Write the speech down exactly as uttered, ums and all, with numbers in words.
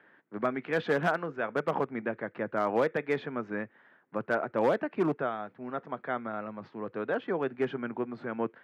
ובמקרה שלנו זה הרבה פחות מדקה, כי אתה רואה את הגשם הזה, ואתה אתה רואה את כאילו את התמונת מכה מעל המסלול, אתה יודע שיורד גשם בנקודות מסוימות,